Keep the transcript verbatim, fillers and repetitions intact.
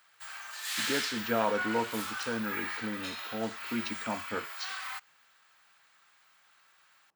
He gets a job at a local veterinary clinic called Creature Comforts.